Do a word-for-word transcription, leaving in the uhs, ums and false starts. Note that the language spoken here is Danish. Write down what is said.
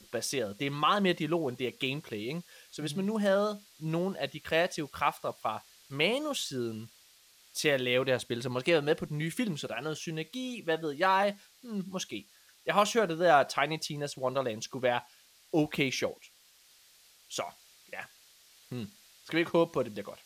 baseret. Det er meget mere dialog, end det er gameplay, ikke? Så hvis man nu havde nogle af de kreative kræfter fra manussiden til at lave det her spil, så måske været med på den nye film, så der er noget synergi, hvad ved jeg, hmm, måske. Jeg har også hørt, at det der Tiny Tina's Wonderland skulle være okay sjovt. Så, ja. Hmm. Skal vi ikke håbe på, at det bliver godt?